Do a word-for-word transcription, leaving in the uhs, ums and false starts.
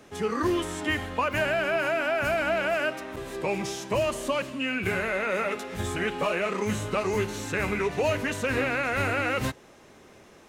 Русских побед в том, что сотни лет Святая Русь дарует всем любовь и свет.